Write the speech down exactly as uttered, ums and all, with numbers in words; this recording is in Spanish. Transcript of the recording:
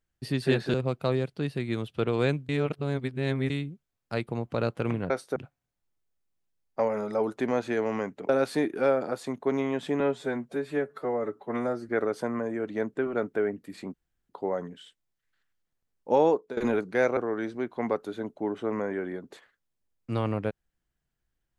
Sí, sí, Sí, eso sí. dejo acá abierto y seguimos. Pero ven, di orden de Emily, ahí como para terminar. Hasta Ah, bueno, la última sí de momento. Dar a, ci- a- a cinco niños inocentes y acabar con las guerras en Medio Oriente durante veinticinco años. O tener guerra, terrorismo y combates en curso en Medio Oriente. No, no,